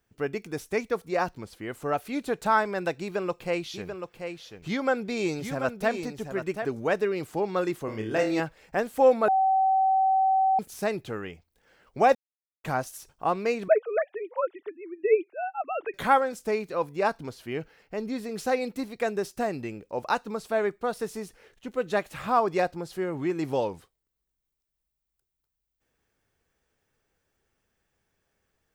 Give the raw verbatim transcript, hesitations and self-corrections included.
Predict the state of the atmosphere for a future time and a given location. Given location. Human beings Human have attempted beings to have predict attempt the weather informally for millennia and for a century. Weather forecasts are made by collecting quantitative data about the current state of the atmosphere and using scientific understanding of atmospheric processes to project how the atmosphere will evolve.